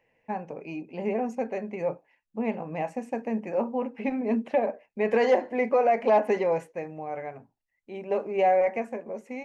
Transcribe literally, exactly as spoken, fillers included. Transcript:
tanto, y les dieron setenta y dos. Bueno, me hace setenta y dos burpees mientras mientras yo explico la clase, yo, este muérgano. Y lo y había que hacerlo así,